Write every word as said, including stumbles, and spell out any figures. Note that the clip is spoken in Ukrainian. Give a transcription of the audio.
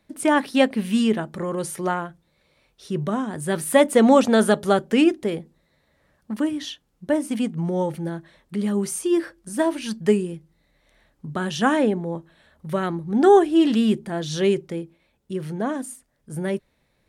в серцях, як віра, проросла. Хіба за все це можна заплатити? Ви ж безвідмовна для усіх завжди. Бажаємо вам многі літа жити і в нас знайти